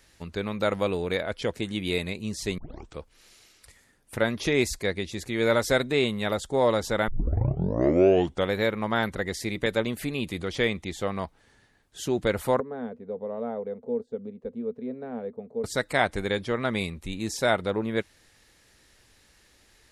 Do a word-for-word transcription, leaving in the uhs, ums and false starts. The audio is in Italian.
non dar valore a ciò che gli viene insegnato. Francesca che ci scrive dalla Sardegna: la scuola sarà una volta l'eterno mantra che si ripete all'infinito, i docenti sono super formati, dopo la laurea un corso abilitativo triennale, concorso a cattedre, aggiornamenti, il S A R dall'università